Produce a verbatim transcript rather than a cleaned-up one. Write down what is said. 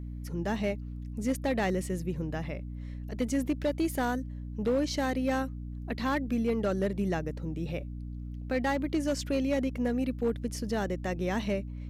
ਹੁੰਦਾ ਹੈ, ਜਿਸ ਦਾ ਡਾਇਲਿਸਿਸ ਵੀ ਹੁੰਦਾ ਹੈ ਅਤੇ ਜਿਸ ਦੀ ਪ੍ਰਤੀ ਸਾਲ ਦੋ ਇਸ਼ਾਰੀਆ ਅਠਾਹਠ ਬਿਲੀਅਨ ਡਾਲਰ ਦੀ ਲਾਗਤ ਹੁੰਦੀ ਹੈ। ਪਰ ਡਾਇਬਟੀਜ਼ ਆਸਟ੍ਰੇਲੀਆ ਦੀ ਇੱਕ ਨਵੀਂ ਰਿਪੋਰਟ ਵਿੱਚ ਸੁਝਾਅ ਦਿੱਤਾ ਗਿਆ ਹੈ